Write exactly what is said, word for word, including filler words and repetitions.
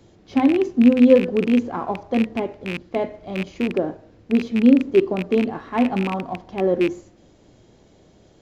Chinese New Year goodies are often packed in fat and sugar which means they contain a high amount of calories